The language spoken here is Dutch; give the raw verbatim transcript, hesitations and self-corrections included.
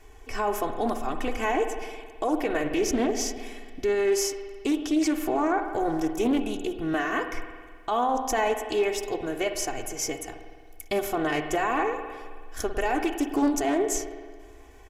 Ik hou van onafhankelijkheid, ook in mijn business. Dus ik kies ervoor om de dingen die ik maak altijd eerst op mijn website te zetten. En vanuit daar gebruik ik die content